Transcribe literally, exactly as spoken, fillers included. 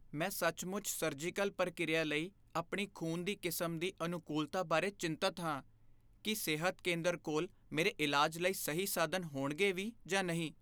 ਮੈਂ ਸੱਚਮੁੱਚ ਸਰਜੀਕਲ ਪ੍ਰਕਿਰਿਆ ਲਈ ਆਪਣੀ ਖੂਨ ਦੀ ਕਿਸਮ ਦੀ ਅਨੁਕੂਲਤਾ ਬਾਰੇ ਚਿੰਤਤ ਹਾਂ। ਕੀ ਸਿਹਤ ਕੇਂਦਰ ਕੋਲ ਮੇਰੇ ਇਲਾਜ ਲਈ ਸਹੀ ਸਾਧਨ ਹੋਣਗੇ ਵੀ ਜਾਂ ਨਹੀਂ?